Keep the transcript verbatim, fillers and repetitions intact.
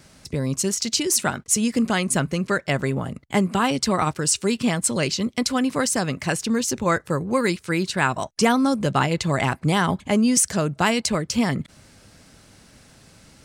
experiences to choose from, so you can find something for everyone. And Viator offers free cancellation and twenty-four seven customer support for worry-free travel. Download the Viator app now and use code Viator ten.